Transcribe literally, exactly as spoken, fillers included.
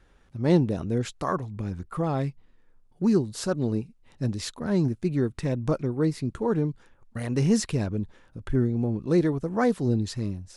The man down there, startled by the cry, wheeled suddenly, and descrying the figure of Tad Butler racing toward him, ran to his cabin, appearing a moment later with a rifle in his hands.